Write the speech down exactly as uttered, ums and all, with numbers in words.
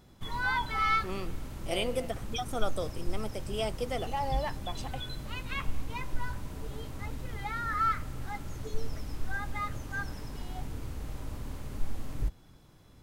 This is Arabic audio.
امم الرنجة انت بتاكليها سلطات انما تاكليها كده لا. لا لا لا بعشقها.